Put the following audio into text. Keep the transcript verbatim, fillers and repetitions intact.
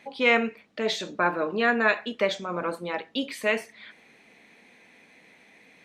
też bawełniana i też mam rozmiar X S.